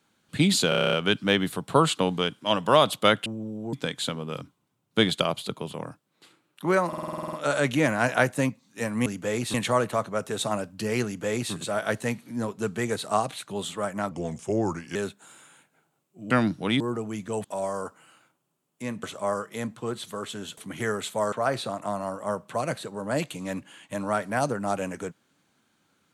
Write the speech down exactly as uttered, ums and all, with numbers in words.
piece of it, maybe for personal, but on a broad spectrum, what do you think some of the biggest obstacles are? Well, uh, again, I, I think on a daily basis, and Charlie talk about this on a daily basis. Mm-hmm. I, I think, you know, the biggest obstacles right now going forward is um, what do you, where do we go our in our inputs versus from here as far as price on, on our, our products that we're making. And, and right now they're not in a good